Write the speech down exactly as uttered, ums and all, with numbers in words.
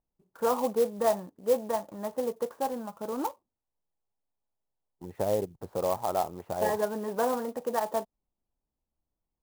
بيكرهوا جدا جدا الناس اللي بتكسر المكرونه. مش عارف بصراحه، لا مش ده, عارف. ده بالنسبه لهم ان انت كده قتلت